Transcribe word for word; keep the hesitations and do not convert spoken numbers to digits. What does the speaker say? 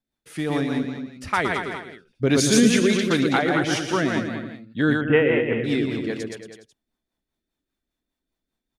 feeling tired. But as soon as you reach for the Irish Spring, your day immediately gets